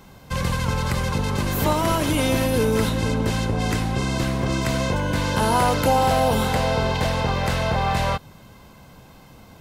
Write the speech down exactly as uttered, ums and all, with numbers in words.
For you, I'll go.